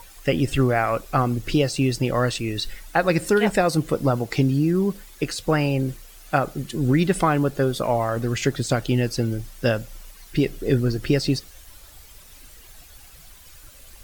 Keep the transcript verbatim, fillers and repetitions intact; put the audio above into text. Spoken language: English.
that you threw out, um, the P S Us and the R S Us, at like a thirty thousand yeah. foot level, can you explain, uh, redefine what those are, the restricted stock units and the, the P, it was a P S Us?